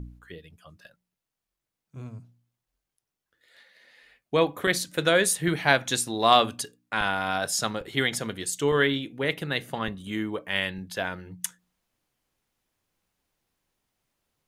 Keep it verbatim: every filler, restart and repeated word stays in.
creating content. Mm. Well, Chris, for those who have just loved uh, some hearing some of your story, where can they find you and um,